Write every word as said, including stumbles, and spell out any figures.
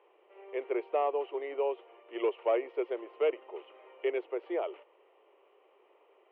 entre Estados Unidos y los países hemisféricos, en especial